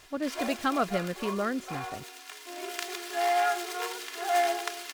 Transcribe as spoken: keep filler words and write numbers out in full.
What is to become of him if he learns nothing?